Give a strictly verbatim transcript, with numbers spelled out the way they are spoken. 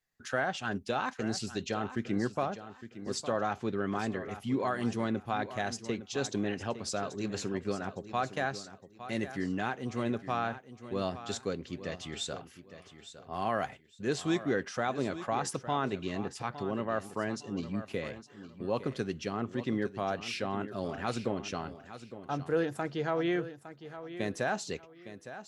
Trash. I'm Doc, and this is the John Freaking Muir Pod. Let's start off with a reminder. If you are enjoying the podcast, take just a minute, help us out, leave us a review on Apple Podcasts. And if you're not enjoying the pod, well, just go ahead and keep that to yourself. All right. This week, we are traveling across the pond again to talk to one of our friends in the U K. Welcome to the John Freaking Muir Pod, Sean Owen. How's it going, Sean? I'm brilliant. Thank you. How are you? Fantastic.